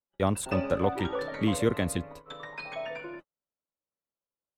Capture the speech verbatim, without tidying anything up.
Ants Gunter Lokilt, Liis Jürgensilt.